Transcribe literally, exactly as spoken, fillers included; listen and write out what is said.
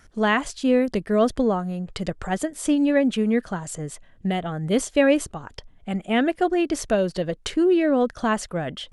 Last year, the girls belonging to the present senior and junior classes met on this very spot and amicably disposed of a two-year-old class grudge